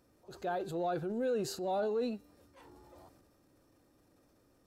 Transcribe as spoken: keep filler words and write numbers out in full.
Those gates will open really slowly.